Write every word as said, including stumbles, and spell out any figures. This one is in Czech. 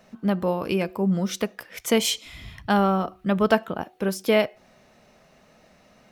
nebo i jako muž, tak chceš, uh, nebo takhle, prostě